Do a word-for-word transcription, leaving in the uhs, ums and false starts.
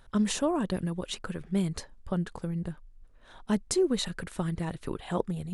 I'm sure I don't know what she could have meant, pondered Clorinda. I do wish I could find out if it would help me any.